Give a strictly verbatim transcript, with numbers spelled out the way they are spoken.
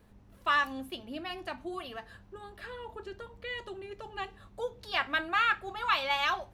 ฟังสิ่งที่แม่งจะพูดอีกแล้วรวงข้าวคุณจะต้องแก้ตรงนี้ตรงนั้นกูเกลียดมันมากกูไม่ไหวแล้ว